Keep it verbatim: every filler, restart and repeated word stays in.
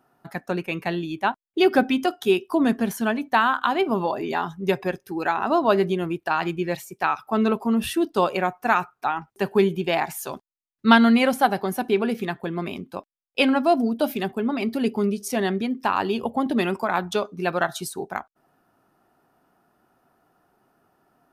cattolica incallita, lì ho capito che come personalità avevo voglia di apertura, avevo voglia di novità, di diversità. Quando l'ho conosciuto ero attratta da quel diverso, ma non ero stata consapevole fino a quel momento e non avevo avuto fino a quel momento le condizioni ambientali o quantomeno il coraggio di lavorarci sopra.